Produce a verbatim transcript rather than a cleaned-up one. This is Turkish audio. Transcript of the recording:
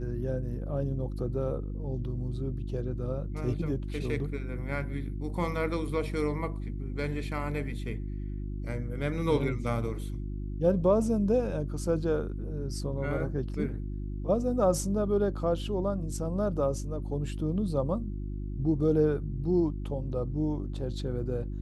Ee, yani aynı noktada olduğumuzu bir kere daha Ha, teyit hocam etmiş olduk. teşekkür ederim. Yani biz- bu konularda uzlaşıyor olmak bence şahane bir şey. Yani memnun oluyorum Evet. daha doğrusu. Yani bazen de e, kısaca e, son Ha, olarak ekleyeyim. buyurun. Bazen de aslında böyle karşı olan insanlar da aslında konuştuğunuz zaman bu böyle bu tonda, bu çerçevede